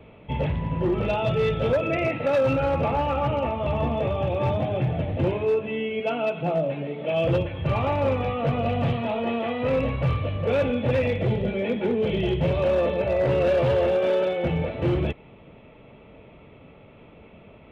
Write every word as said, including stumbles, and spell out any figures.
बुलावे तुम्हें सोना भान गोरी राधा में कालो पान गलबे घूमे भूली भान।